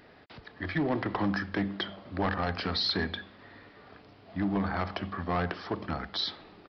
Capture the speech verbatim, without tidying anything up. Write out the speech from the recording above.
If you want to contradict what I just said, you will have to provide footnotes.